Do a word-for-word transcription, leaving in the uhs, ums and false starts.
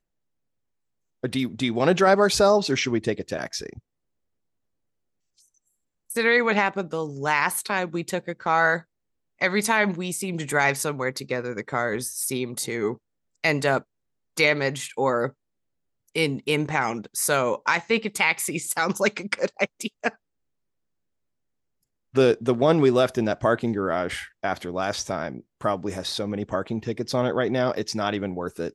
Do you, do you want to drive ourselves or should we take a taxi? Considering what happened the last time we took a car, every time we seem to drive somewhere together, the cars seem to end up damaged or in impound. So I think a taxi sounds like a good idea. The the one we left in that parking garage after last time probably has so many parking tickets on it right now. It's not even worth it